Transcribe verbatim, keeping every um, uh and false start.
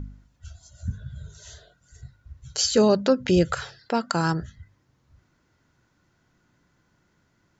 все тупик пока